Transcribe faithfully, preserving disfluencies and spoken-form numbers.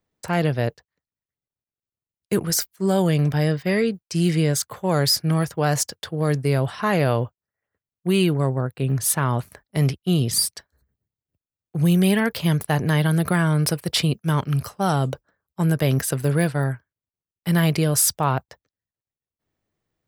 side of it. It was flowing by a very devious course northwest toward the Ohio. We were working south and east. We made our camp that night on the grounds of the Cheat Mountain Club on the banks of the river, an ideal spot.